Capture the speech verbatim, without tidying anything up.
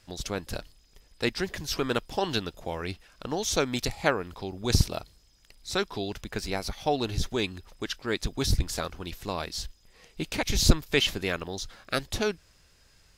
animals to enter. They drink and swim in a pond in the quarry, and also meet a heron called Whistler, so called because he has a hole in his wing which creates a whistling sound when he flies. He catches some fish for the animals, and Toad